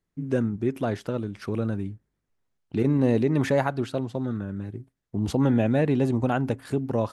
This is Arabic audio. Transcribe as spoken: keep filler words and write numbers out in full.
جدا بيطلع يشتغل الشغلانه دي، لان لان مش اي حد بيشتغل مصمم معماري. والمصمم معماري لازم يكون عندك خبره